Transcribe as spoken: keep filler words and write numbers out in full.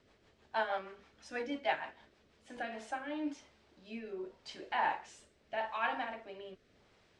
Um, so I did that. Since I've assigned u to x, that automatically means